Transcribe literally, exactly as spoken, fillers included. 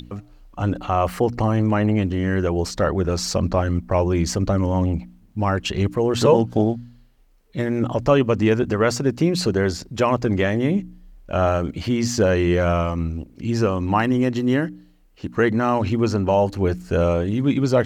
a uh, full-time mining engineer that will start with us sometime, probably sometime along March, April or so. Oh, cool. And I'll tell you about the other, the rest of the team. So there's Jonathan Gagné. Um, he's a um, he's a mining engineer. He, right now, he was involved with. Uh, he, he was actually.